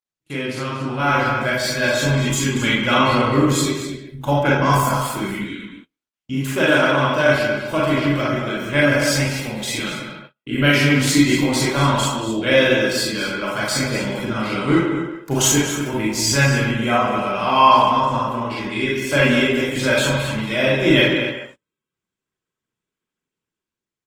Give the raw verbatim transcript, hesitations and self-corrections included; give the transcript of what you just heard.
Quels entourages de vaccination inutiles mais dangereux, c'est complètement farfelu. Il est tout à l'avantage de protéger par de vrais vaccins qui fonctionnent. Imaginez aussi des conséquences pour elles si le, leur vaccin est montré dangereux, poursuites pour des dizaines de milliards de dollars, vente en congédite, faillite, accusations criminelles et la